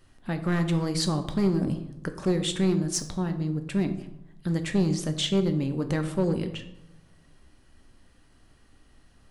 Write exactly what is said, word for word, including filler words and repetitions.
I gradually saw plainly the clear stream that supplied me with drink, and the trees that shaded me with their foliage.